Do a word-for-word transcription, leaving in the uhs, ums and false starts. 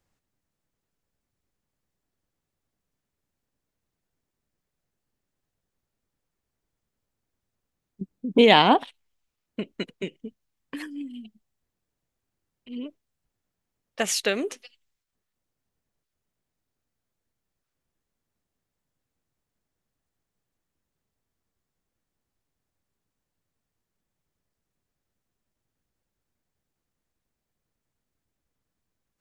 Ja. Das stimmt.